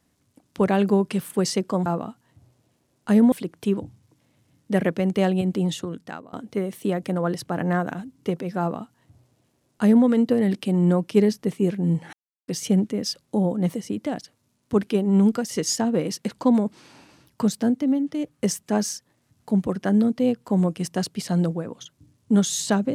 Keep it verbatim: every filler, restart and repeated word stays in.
por algo que fuese como... Hay un conflictivo. De repente alguien te insultaba, te decía que no vales para nada, te pegaba. Hay un momento en el que no quieres decir nada que sientes o necesitas, porque nunca se sabe. Es, es como constantemente estás comportándote como que estás pisando huevos. No sabes